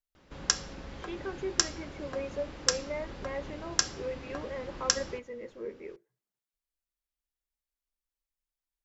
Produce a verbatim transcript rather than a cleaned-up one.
She contributed to Reason, Freeman, National Review, and Harvard Business Review.